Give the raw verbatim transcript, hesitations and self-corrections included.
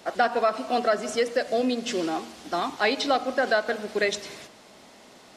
Dacă va fi contrazis, este o minciună. Da? Aici, la Curtea de Apel București,